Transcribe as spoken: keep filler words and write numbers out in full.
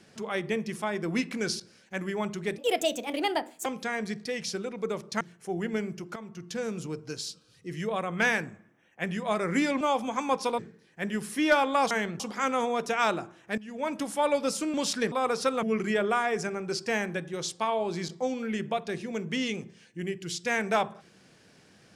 to identify the weakness, and we want to get irritated. And remember, sometimes it takes a little bit of time for women to come to terms with this. If you are a man and you are a real man of Muhammad sallallahu alaihi wasallam, and you fear Allah subhanahu wa ta'ala, and you want to follow the Sunnah Muslim, you will realize and understand that your spouse is only but a human being. You need to stand up